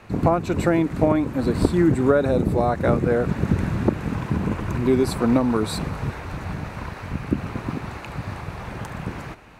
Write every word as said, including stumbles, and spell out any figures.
Pontchartrain Point is a huge redhead flock out there. You can do this for numbers.